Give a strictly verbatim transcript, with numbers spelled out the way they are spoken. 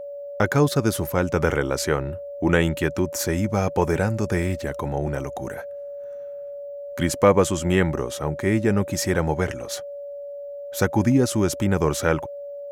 A causa de su falta de relación, una inquietud se iba apoderando de ella como una locura. Crispaba sus miembros, aunque ella no quisiera moverlos. Sacudía su espina dorsal